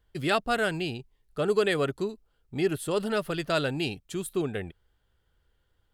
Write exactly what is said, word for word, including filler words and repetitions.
మీ వ్యాపారాన్ని కనుగొనే వరకు మీరు శోధన ఫలితాలన్నీ చూస్తూ ఉండండి.